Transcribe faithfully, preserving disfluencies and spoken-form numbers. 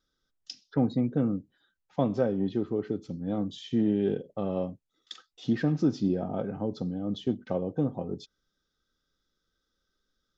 重心更放在于就说是怎么样去呃提升自己啊，然后怎么样去找到更好的